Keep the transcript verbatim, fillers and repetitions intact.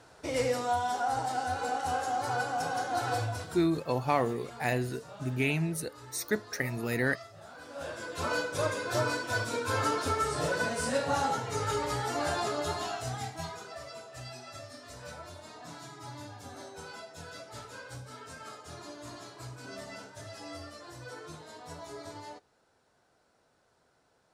Ikuo Oharu as the game's script translator.